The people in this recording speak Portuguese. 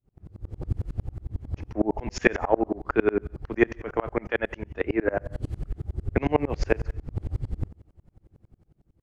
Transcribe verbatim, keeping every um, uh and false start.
tipo, acontecer algo que podia tipo, acabar com a internet inteira. Eu não me lembro ao certo.